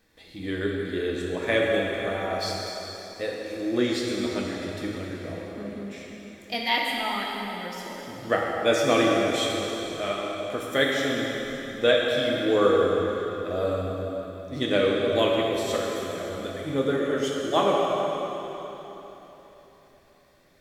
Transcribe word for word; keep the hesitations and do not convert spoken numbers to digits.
Here is, will have been priced at least in the one hundred to two hundred dollars range. And that's not in your store. Right, that's not even your store. Uh, perfection, that key word, uh, you know, a lot of people search for that. You know, there, there's a lot of